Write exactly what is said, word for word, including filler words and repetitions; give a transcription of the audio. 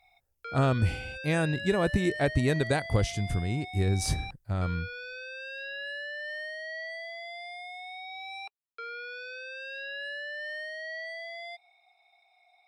Um, and you know, at the at the end of that question for me is, um,